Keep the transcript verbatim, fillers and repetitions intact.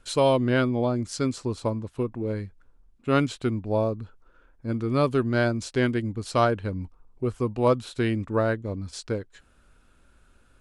saw a man lying senseless on the footway, drenched in blood, and another man standing beside him with a blood-stained rag on a stick.